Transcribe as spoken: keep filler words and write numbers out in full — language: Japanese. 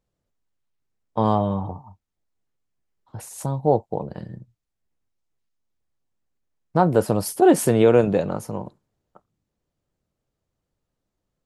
ああ、発散方法ね。なんだ、そのストレスによるんだよな、その、